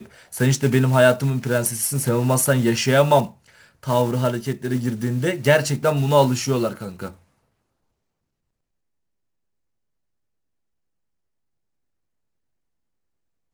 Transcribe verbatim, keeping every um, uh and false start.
sen işte benim hayatımın prensesisin, sen olmazsan yaşayamam tavrı hareketlere girdiğinde gerçekten buna alışıyorlar kanka.